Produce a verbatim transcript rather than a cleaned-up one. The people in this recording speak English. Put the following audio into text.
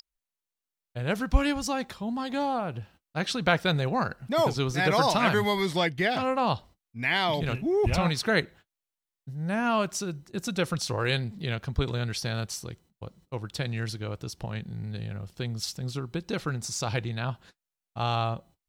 And everybody was like, oh my God. Actually, back then they weren't. No, because it was a different all. time. Everyone was like, yeah. Not at all. Now, you know, woo, Tony's yeah. great. Now it's a it's a different story, and you know, completely understand that's like what over ten years ago at this point, and you know, things things are a bit different in society now. Uh,